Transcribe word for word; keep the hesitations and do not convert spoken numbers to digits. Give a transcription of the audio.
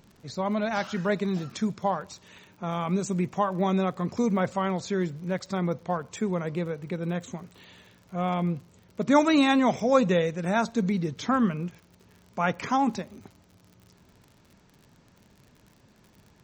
So I'm going to actually break it into two parts. Um, this will be part one, then I'll conclude my final series next time with part two when I give it to get the next one. Um, but the only annual holy day that has to be determined by counting